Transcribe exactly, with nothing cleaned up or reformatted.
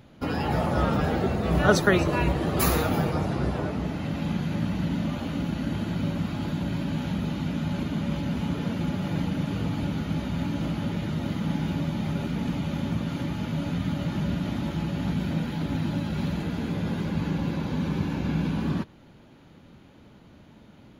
That's crazy.